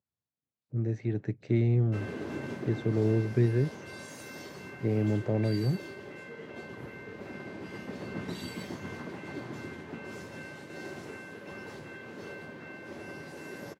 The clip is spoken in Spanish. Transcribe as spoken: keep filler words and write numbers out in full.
Decirte que, mm, que solo dos veces he montado un avión.